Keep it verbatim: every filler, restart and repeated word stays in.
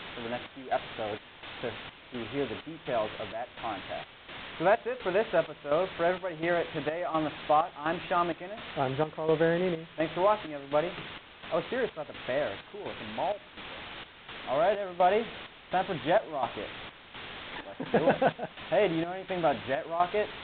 for the next few episodes to, to hear the details of that contest. So that's it for this episode. For everybody here at Today on the Spot, I'm Sean McInnes. I'm Giancarlo Veronini. Thanks for watching, everybody. I was serious about the bear. It's cool. It's a mall. All right, everybody. Time for Jet Rocket. Let's do it. Hey, do you know anything about Jet Rocket?